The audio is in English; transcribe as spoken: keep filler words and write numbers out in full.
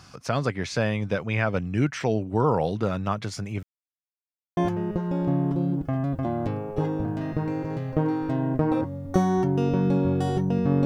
It sounds like you're saying that we have a neutral world, uh, not just an even.